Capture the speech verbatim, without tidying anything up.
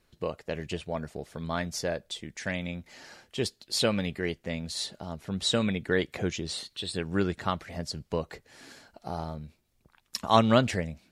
book that are just wonderful, from mindset to training, just so many great things um, from so many great coaches, just a really comprehensive book um, on run training.